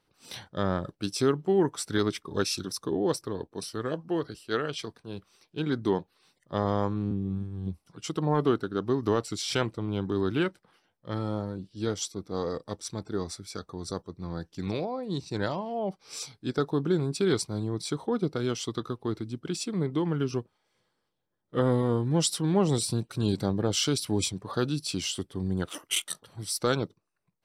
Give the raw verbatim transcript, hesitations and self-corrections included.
А Петербург, стрелочка Васильевского острова, после работы херачил к ней или до. А, что-то молодой тогда был, двадцать с чем-то мне было лет. А, я что-то обсмотрелся всякого западного кино и сериалов. И такой, блин, интересно, они вот все ходят, а я что-то какой-то депрессивный, дома лежу. А, может, можно к ней там раз шесть-восемь походить, и что-то у меня встанет.